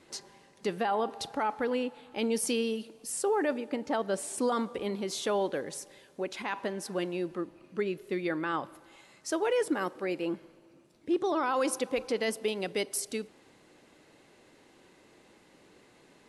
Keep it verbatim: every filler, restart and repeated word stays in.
developed properly, and you see sort of, you can tell the slump in his shoulders, which happens when you br- breathe through your mouth. So what is mouth breathing? People are always depicted as being a bit stupid.